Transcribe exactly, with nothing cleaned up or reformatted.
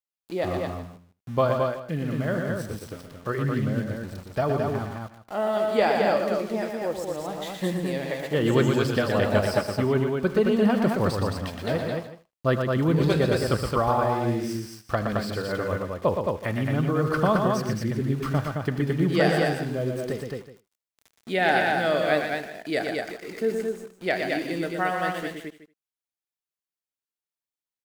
Yeah, um, yeah. But, but in an American system, or in the American system, that wouldn't happen. Um, yeah, yeah, no, you can't force an election in the American. Yeah, you wouldn't just get like a, you would, but they didn't have to force an election, right? Like, like you wouldn't get a surprise prime minister out of like, oh, oh, any member of Congress can be the new can be the new president of the United States. Yeah, no, I, I, yeah, yeah, because yeah, yeah, in the parliamentary.